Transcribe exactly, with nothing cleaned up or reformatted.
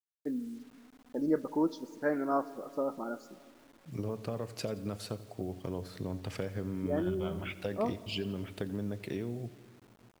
في الخليجي ابقى كوتش، بس فاهم ان انا اعرف اتصرف مع نفسي. اللي هو تعرف تساعد نفسك وخلاص، لو انت فاهم يعني محتاج ايه اه في الجيم، محتاج منك ايه و...